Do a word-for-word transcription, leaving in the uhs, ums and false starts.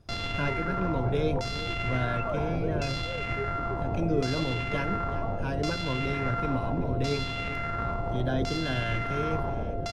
hai cái mắt nó màu đen và cái cái người nó màu trắng, hai cái mắt màu đen và cái mõm màu đen. Thì đây chính là cái